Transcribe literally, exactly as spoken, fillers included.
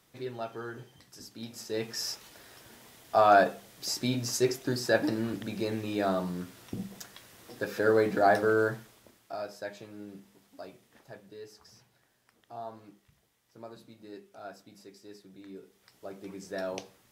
Champion Leopard, it's a speed six. Uh, speed six through seven begin the um, the fairway driver uh, section, like type discs. Um, some other speed di uh, speed six discs would be like the Gazelle,